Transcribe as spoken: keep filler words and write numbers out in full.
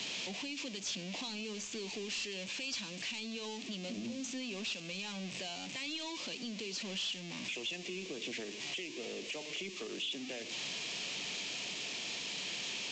恢复的情况又似乎是非常堪忧，你们公司有什么样的担忧和应对措施吗？首先第一个就是这个 JobKeeper 现在